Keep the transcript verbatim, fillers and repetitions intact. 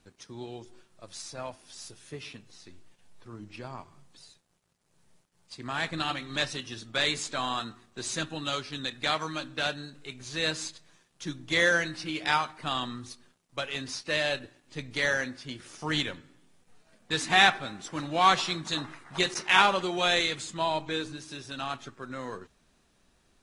the tools of self-sufficiency through jobs. See, my economic message is based on the simple notion that government doesn't exist to guarantee outcomes, but instead to guarantee freedom. This happens when Washington gets out of the way of small businesses and entrepreneurs.